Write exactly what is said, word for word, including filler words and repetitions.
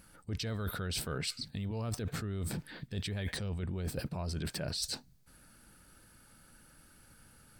whichever occurs first, and you will have to prove that you had COVID with a positive test.